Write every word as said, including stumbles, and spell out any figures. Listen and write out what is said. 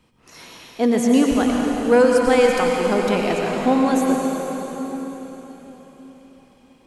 In this new play, Rose plays Don Quixote as a homeless